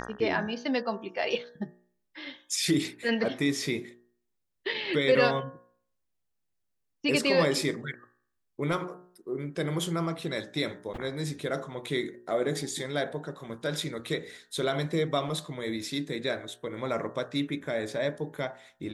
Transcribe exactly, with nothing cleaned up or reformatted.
Así que sí. A mí se me complicaría. Sí, Tendré... a ti sí. Pero, Pero sí que es te como decir, bueno, una, un- tenemos una máquina del tiempo, no es ni siquiera como que haber existido en la época como tal, sino que solamente vamos como de visita y ya nos ponemos la ropa típica de esa época y